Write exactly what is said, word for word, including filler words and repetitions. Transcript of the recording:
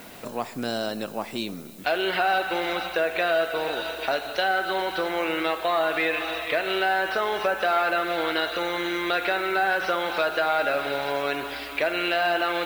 الرحمن الرحيم. ألهاكم التكاثر حتى زرتم المقابر كلا سوف تعلمون ثم كلا سوف تعلمون كلا لو